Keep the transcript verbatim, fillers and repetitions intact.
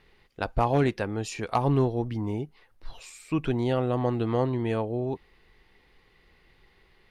La parole est à Monsieur Arnaud Robinet, pour soutenir l'amendement numéro